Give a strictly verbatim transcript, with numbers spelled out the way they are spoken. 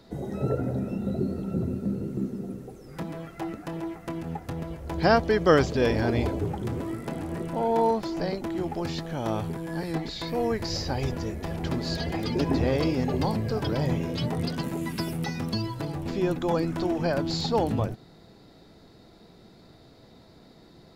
Happy birthday, honey. Oh, thank you, Bushka. I am so excited to spend the day in Monterey. We are going to have so much